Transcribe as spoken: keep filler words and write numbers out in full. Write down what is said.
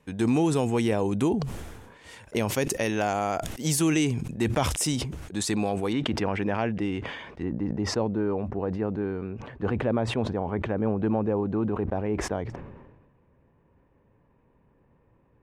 de mots envoyés à Odo. Et en fait, elle a isolé des parties de ces mots envoyés qui étaient en général des, des, des, des sortes de, on pourrait dire, de, de réclamations. C'est-à-dire on réclamait, on demandait à Odo de réparer, et cetera et cetera